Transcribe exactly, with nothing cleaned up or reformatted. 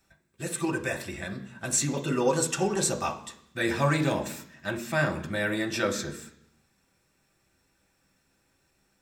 Let's go to Bethlehem and see what the Lord has told us about. They hurried off and found Mary and Joseph.